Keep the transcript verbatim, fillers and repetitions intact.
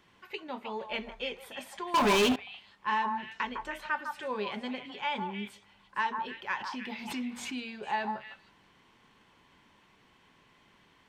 graphic novel, and it's a story, um, and it does have a story, and then at the end um, it actually goes into um,